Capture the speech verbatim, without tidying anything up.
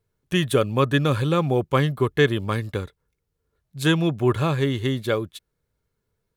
ପ୍ରତି ଜନ୍ମଦିନ ହେଲା ମୋ' ପାଇଁ ଗୋଟେ ରିମାଇଣ୍ଡର ଯେ ମୁଁ ବୁଢ଼ା ହେଇ ହେଇ ଯାଉଚି ।